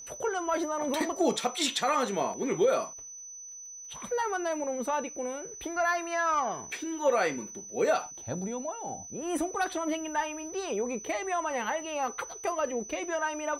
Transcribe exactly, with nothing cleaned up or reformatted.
초콜릿 맛이 나는 그런 됐고 잡지식 자랑하지 마. 오늘 뭐야? 첫날 만날 물으면서 아디꼬는 핑거라임이야. 핑거라임은 또 뭐야? 개구리요 뭐요? 이 손가락처럼 생긴 라임인데 여기 캐비어 마냥 알갱이가 가득 껴가지고 캐비어 라임이라고.